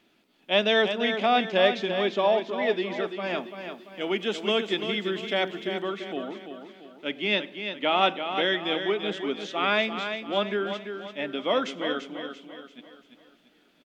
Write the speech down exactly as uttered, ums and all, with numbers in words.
And there are and three there are contexts in which all three of these are found. You know, we just looked in Hebrews chapter two, verse four. Again, God bearing them witness with signs, wonders, and diverse miracles.